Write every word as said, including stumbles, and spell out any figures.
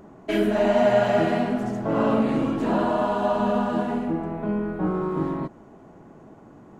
How you die.